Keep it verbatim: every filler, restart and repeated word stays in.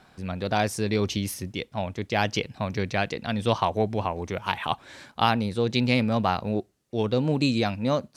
就大概是六七十点哦，就加减哦，就加减。那你说好或不好，我觉得还好啊。你说今天有没有把我我的目的一样？你要